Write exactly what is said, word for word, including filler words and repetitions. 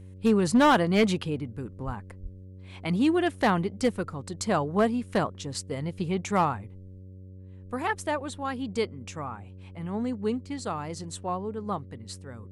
He was not an educated bootblack, and he would have found it difficult to tell what he felt just then if he had tried. Perhaps that was why he didn't try, and only winked his eyes and swallowed a lump in his throat.